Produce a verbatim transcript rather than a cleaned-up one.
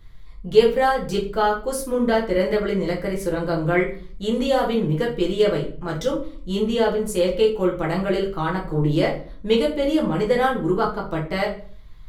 கெவ்ரா, டிப்கா, குஸ்முண்டா திறந்தவெளி நிலக்கரி சுரங்கங்கள் இந்தியாவின் மிகப்பெரியவை மற்றும் இந்தியாவின் செயற்கைக்கோள் படங்களில் காணக்கூடிய மிகப்பெரிய மனிதனால் உருவாக்கப்பட்ட